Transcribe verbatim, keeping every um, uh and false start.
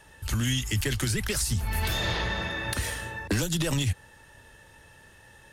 Pluie et quelques éclaircies. Lundi dernier,